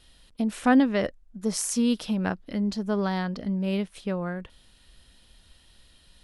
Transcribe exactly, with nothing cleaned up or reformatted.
In front of it, the sea came up into the land and made a fjord.